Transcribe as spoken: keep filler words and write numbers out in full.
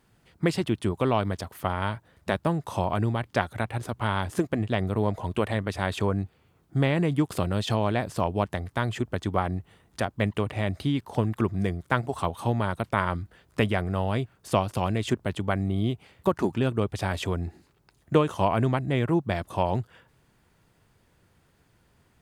ไม่ใช่จู่ๆก็ลอยมาจากฟ้าแต่ต้องขออนุมัติจากรัฐสภาซึ่งเป็นแหล่งรวมของตัวแทนประชาชนแม้ในยุคสนช.และสว.แต่งตั้งชุดปัจจุบันจะเป็นตัวแทนที่คนกลุ่มหนึ่งตั้งพวกเขาเข้ามาก็ตามแต่อย่างน้อยสสในชุดปัจจุบันนี้ก็ถูกเลือกโดยประชาชนโดยขออนุมัติในรูปแบบของ